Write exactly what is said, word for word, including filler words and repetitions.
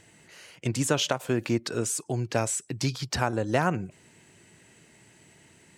In dieser Staffel geht es um das digitale Lernen.